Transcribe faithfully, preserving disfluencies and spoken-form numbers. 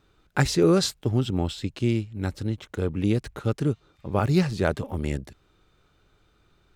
اسہ ٲس تہنٛز موسیقی نژنٕچ قابلیت خٲطرٕ واریاہ زیادٕ امید۔